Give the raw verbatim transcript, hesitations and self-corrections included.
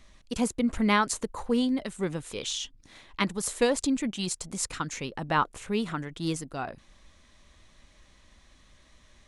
It has been pronounced the queen of river fish and was first introduced to this country about three hundred years ago.